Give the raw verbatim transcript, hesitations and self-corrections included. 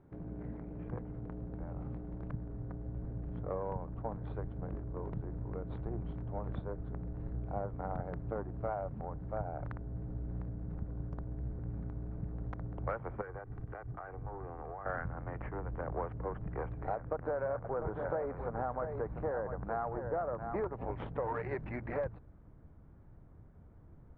Yeah. So twenty-six million votes equal that. Stevenson twenty-six and Eisenhower had thirty-five point five. Well, I have to say that that item moved on the wire, and I made sure that that was posted yesterday. I put that up with the states and how much they carried them. Now we've got a beautiful story if you'd had